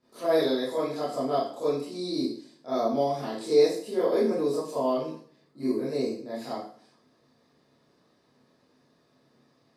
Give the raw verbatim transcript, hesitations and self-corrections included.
ใครหลายๆคนครับสำหรับคนที่เอ่อมองหาเคสที่แบบเอ้ยมันดูซับซ้อนอยู่นั่นเองนะครับ